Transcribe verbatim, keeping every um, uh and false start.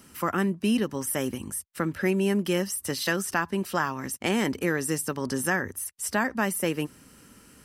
for unbeatable savings. From premium gifts to show-stopping flowers and irresistible desserts, start by saving